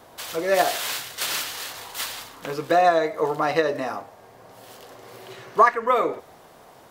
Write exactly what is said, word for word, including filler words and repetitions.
Look at that. There's a bag over my head now. Rock and roll.